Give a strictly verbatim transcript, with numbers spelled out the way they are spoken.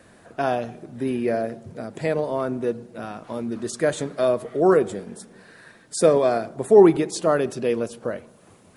Uh, the uh, uh, panel on the uh, on the discussion of origins. So uh, before we get started today, let's pray.